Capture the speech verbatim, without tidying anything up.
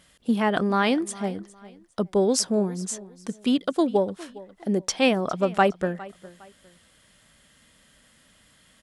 He had a lion's head, a bull's horns, the feet of a wolf, and the tail of a viper.